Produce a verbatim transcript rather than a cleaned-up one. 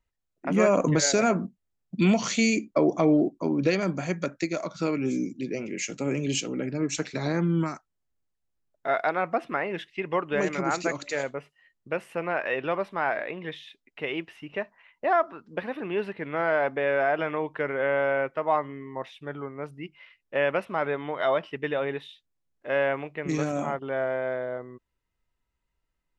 عايز اقول يا بس لك. انا مخي او او او دايما بحب اتجه اكتر لل- للانجليش، اعتبر الانجليش او الاجنبي بشكل عام. آه، انا بسمع انجلش كتير برضو هم يعني من يكبوا في عندك، آه، اكتر. بس بس انا اللي هو بسمع انجلش كئيب سيكا، يعني ب- بخلاف الميوزك ان انا بألان ووكر، آه، طبعا مارشميلو الناس دي. آه، بسمع ل- اوقات لبيلي ايليش. آه، ممكن بسمع يا ل